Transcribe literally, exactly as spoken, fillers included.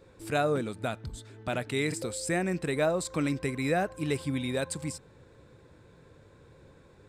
cifrado de los datos, para que estos sean entregados con la integridad y legibilidad suficiente.